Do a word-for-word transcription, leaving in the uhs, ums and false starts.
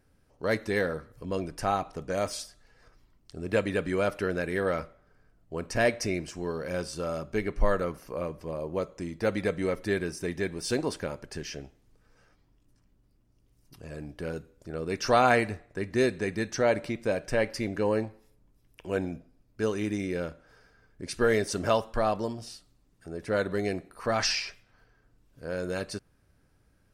right there among the top, the best in the W W F during that era, when tag teams were as uh, big a part of, of uh, what the W W F did as they did with singles competition. And, uh, you know, they tried, they did, they did try to keep that tag team going when Bill Eadie uh, experienced some health problems, and they tried to bring in Crush, and that just